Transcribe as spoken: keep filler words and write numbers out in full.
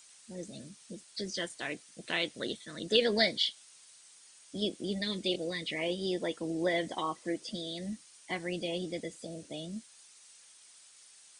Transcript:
what is his name? He's just just died died recently. David Lynch. You you know David Lynch, right? He like lived off routine every day. He did the same thing.